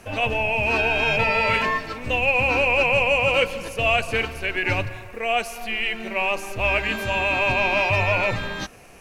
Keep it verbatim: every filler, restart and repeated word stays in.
Вновь за сердце берет, прости, красавица.